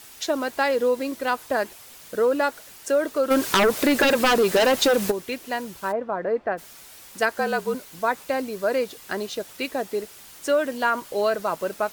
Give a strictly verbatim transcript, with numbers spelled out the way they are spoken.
क्षमताय roving क्राफ्टात रोलाक चड करून outrigger वा रिगराचेर बोटींतल्यान भायर वाडयतात, जाका लागून वाडट्या लिव्हरेज आनी शक्ती खातीर चड लांब ओअर वापरपाक